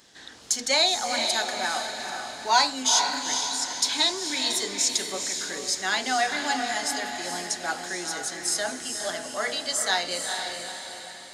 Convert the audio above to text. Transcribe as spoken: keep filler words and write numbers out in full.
Today I want to talk about why you should cruise. ten reasons to book a cruise. Now I know everyone has their feelings about cruises, and some people have already decided